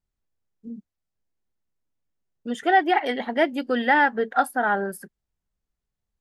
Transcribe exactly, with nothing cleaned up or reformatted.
المشكلة دي الحاجات دي كلها بتأثر على الثقة.